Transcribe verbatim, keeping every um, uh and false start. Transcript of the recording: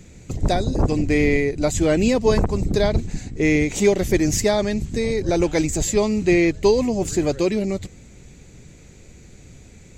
donde la ciudadanía pueda encontrar eh, georreferenciadamente la localización de todos los observatorios en nuestro